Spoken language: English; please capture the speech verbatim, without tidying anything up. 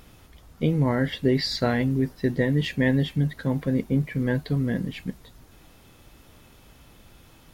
In March they signed with the Danish management company Instrumental Management.